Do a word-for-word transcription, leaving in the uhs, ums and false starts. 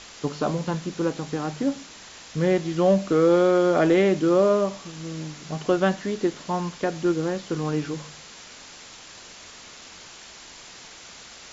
Donc ça monte un petit peu la température. Mais disons que, allez, dehors, entre vingt-huit et trente-quatre degrés selon les jours.